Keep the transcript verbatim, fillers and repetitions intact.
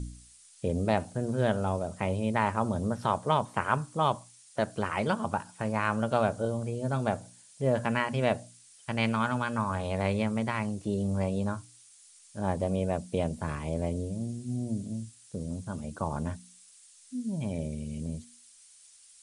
เห็นแบบเพื่อนๆเราแบบใครที่ได้เขาเหมือนมาสอบรอบสามรอบแบบหลายรอบอะพยายามแล้วก็แบบเออบางทีก็ต้องแบบเลือกคณะที่แบบคะแนนน้อยลงมาหน่อยอะไรเงี้ยไม่ได้จริงๆอะไรอย่างนี้เนาะก็อาจจะมีแบบเปลี่ยนสายอะไรอย่างนี้อืมถึงสมัยก่อนนะเออนี่